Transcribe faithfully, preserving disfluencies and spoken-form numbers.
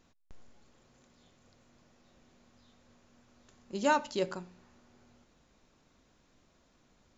я аптека